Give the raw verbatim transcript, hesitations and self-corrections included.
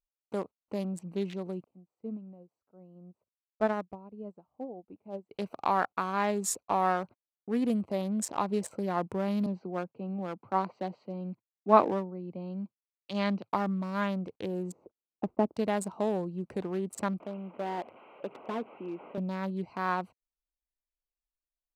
the things visually consuming those screens, but our body as a whole. Because if our eyes are reading things, obviously our brain is working, we're processing what we're reading, and our mind is affected as a whole. You could read something that excites you, so now you have